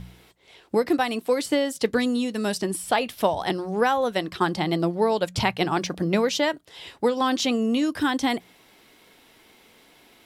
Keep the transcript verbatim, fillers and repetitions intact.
We're combining forces to bring you the most insightful and relevant content in the world of tech and entrepreneurship. We're launching new content